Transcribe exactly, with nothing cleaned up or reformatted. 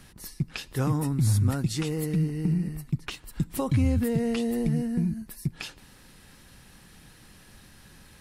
Don't smudge it. Forgive it.